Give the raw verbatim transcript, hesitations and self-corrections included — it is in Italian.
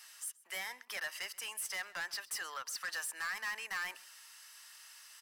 Then get a fifteen stem bunch of tulips for just nine ninety-nine.